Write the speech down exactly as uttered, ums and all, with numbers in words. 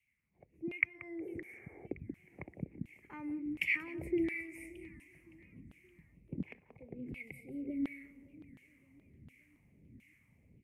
um, countenance, as you can see them.